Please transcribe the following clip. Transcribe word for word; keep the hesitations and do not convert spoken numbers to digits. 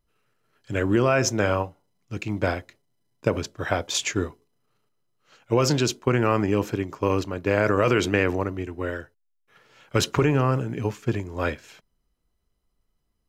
And I realize now, looking back, that was perhaps true. I wasn't just putting on the ill-fitting clothes my dad or others may have wanted me to wear. I was putting on an ill-fitting life.